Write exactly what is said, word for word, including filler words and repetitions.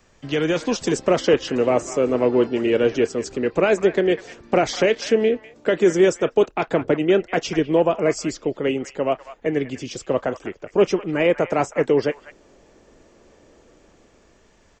Дорогие радиослушатели, с прошедшими вас новогодними и рождественскими праздниками, прошедшими, как известно, под аккомпанемент очередного российско-украинского энергетического конфликта. Впрочем, на этот раз это уже